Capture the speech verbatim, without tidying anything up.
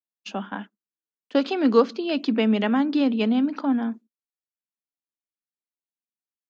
شوهر: تو که میگفتی یکی بمیره من گریه نمی کنم.